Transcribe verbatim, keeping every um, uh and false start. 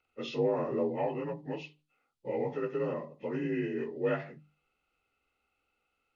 بس هو لو هقعد هنا في مصر فهو كده كده طريق واحد.